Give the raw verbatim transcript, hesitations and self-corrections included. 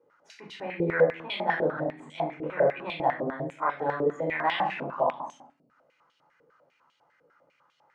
Between the European Netherlands and the Caribbean Netherlands are known as international calls.